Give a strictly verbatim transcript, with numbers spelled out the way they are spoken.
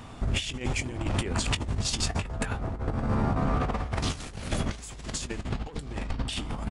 힘의 균형이 깨어지기 시작했다. 속치는 어둠의 기원.